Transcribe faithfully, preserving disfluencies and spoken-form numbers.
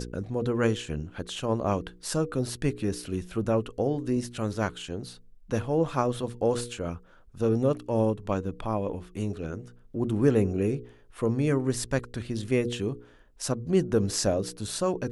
tact and moderation had shone out so conspicuously throughout all these transactions, the whole House of Austria, though not awed by the power of England, would willingly, from mere respect to his virtue, submit themselves to so